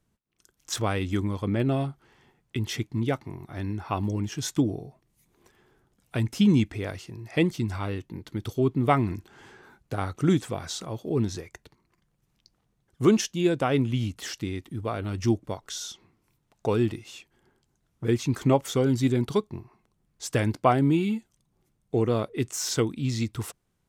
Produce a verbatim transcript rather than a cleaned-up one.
Zwei jüngere Männer in schicken Jacken, ein harmonisches Duo. Ein Teenie-Pärchen, Händchen haltend, mit roten Wangen. Da glüht was, auch ohne Sekt. Wünsch dir dein Lied steht über einer Jukebox. Goldig. Welchen Knopf sollen sie denn drücken? Stand by Me oder It's so easy to